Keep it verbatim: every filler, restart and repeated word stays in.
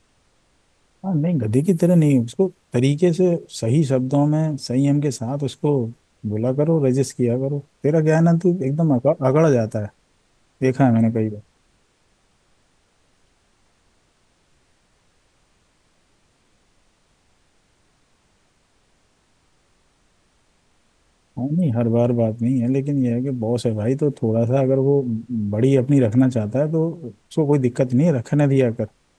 हाँ नहीं, गधे की तरह नहीं, उसको तरीके से सही शब्दों में संयम के साथ उसको बोला करो, रजिस्ट किया करो। तेरा क्या है ना, तू एकदम अकड़ अकड़ जाता है, देखा है मैंने कई बार। हाँ नहीं, हर बार बात नहीं है, लेकिन ये है कि बॉस है भाई, तो थोड़ा सा अगर वो बड़ी अपनी रखना चाहता है तो उसको कोई दिक्कत नहीं है, रखने दिया कर।